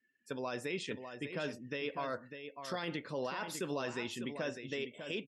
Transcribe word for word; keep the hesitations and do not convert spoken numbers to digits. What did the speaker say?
civilization, civilization because they because are they are trying to collapse trying to civilization, collapse civilization because they because hate